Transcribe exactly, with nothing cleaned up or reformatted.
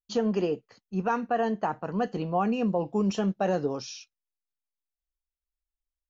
d'origen grec i va emparentar per matrimoni amb alguns emperadors.